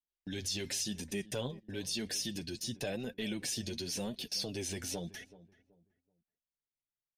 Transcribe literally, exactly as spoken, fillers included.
Le dioxyde d'étain, le dioxyde de titane et l'oxyde de zinc sont des exemples.